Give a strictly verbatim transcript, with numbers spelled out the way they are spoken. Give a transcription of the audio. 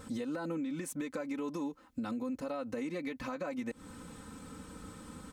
ಎಲ್ಲಾನು ನಿಲ್ಲಿಸ್ಬೇಕಾಗಿರೋದು ನಂಗೊಂಥರ ಧೈರ್ಯ ಗೆಟ್ಟ ಹಾಗಾಗಿದೆ.